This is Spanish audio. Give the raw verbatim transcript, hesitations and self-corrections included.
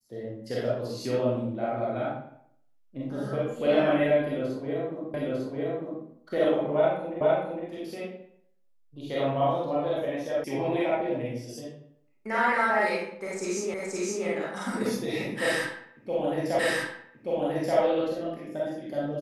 de cierta posición y bla, bla, bla. Entonces fue, fue la manera que lo descubrieron, que lo descubrieron, que lo comprobaron con, con Eclipse. Dijeron, vamos a tomar de referencia, si voy muy rápido me dices, ¿eh? No, no, dale, te estoy siguiendo, te estoy siguiendo. Este, como en el chavo, como en el chavo del ocho, ¿no? Que están explicando